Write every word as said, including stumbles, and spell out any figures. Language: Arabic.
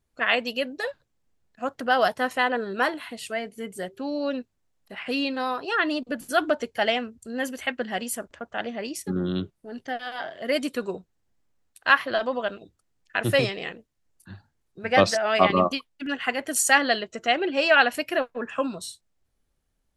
عادي جدا. تحط بقى وقتها فعلا الملح، شوية زيت زيتون، طحينة، يعني بتظبط الكلام. الناس بتحب الهريسة بتحط عليه هريسة. مم. وانت ready to go. احلى بابا غنوج حرفيا يعني. بجد بس اه يعني آه، دي من الحاجات السهلة اللي بتتعمل هي، وعلى فكرة والحمص.